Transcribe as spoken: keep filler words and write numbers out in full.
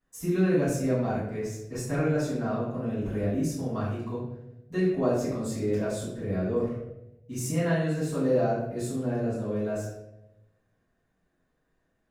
Estilo de García Márquez está relacionado con el realismo mágico, del cual se considera su creador, y Cien años de soledad es una de las novelas